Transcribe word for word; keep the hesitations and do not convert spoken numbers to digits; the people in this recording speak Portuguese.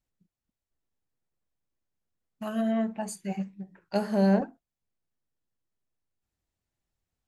Ah, tá certo. Aham.